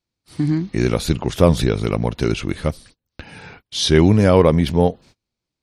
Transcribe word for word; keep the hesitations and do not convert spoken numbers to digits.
uh-huh. y de las circunstancias de la muerte de su hija, se une ahora mismo